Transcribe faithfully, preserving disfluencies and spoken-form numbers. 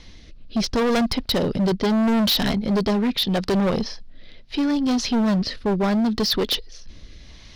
He stole on tiptoe in the dim moonshine in the direction of the noise, feeling as he went for one of the switches.